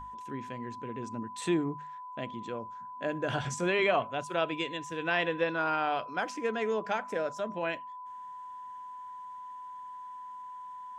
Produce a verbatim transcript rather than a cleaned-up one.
three fingers, but it is number two. Thank you, Joel. And uh, so there you go. That's what I'll be getting into tonight. And then uh, I'm actually going to make a little cocktail at some point.